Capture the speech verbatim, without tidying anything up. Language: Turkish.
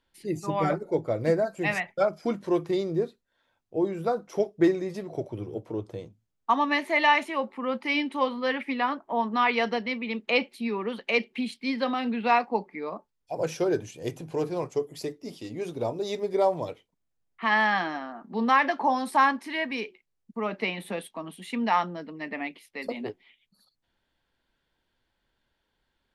Şey, Doğru. siperli kokar. Neden? Çünkü Evet. siper full proteindir. O yüzden çok belirleyici bir kokudur o protein. Ama mesela şey o protein tozları filan onlar ya da ne bileyim et yiyoruz. Et piştiği zaman güzel kokuyor. Ama şöyle düşün. Etin protein oranı çok yüksek değil ki. yüz gramda yirmi gram var. Ha, bunlar da konsantre bir protein söz konusu. Şimdi anladım ne demek istediğini. Tabii.